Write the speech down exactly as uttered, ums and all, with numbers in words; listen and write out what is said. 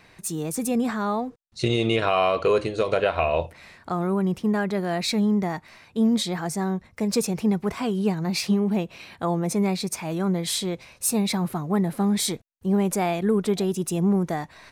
姐，师姐你好。欣欣你好，各位听众大家好。哦，如果你听到这个声音的音质好像跟之前听的不太一样，那是因为呃我们现在是采用的是线上访问的方式。因为在录制这一集节目的